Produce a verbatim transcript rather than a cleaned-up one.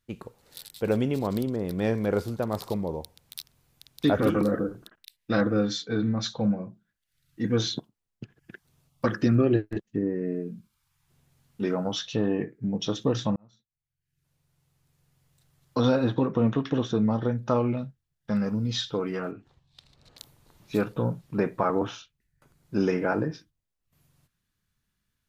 pero mínimo a mí me, me, me resulta más cómodo. Sí, ¿A claro, ti? la verdad, la verdad es, es más cómodo. Y pues partiendo de que, digamos que muchas personas, o sea, es por, por ejemplo, para usted es más rentable tener un historial, ¿cierto? De pagos legales